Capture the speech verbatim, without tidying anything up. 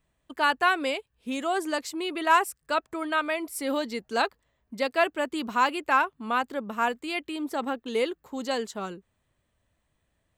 कोलकातामे heroes Lakshmibilas cup tournament सेहो जीतलक जकर प्रतिभागिता मात्र भारतीय टीमसभक लेल खुजल छल।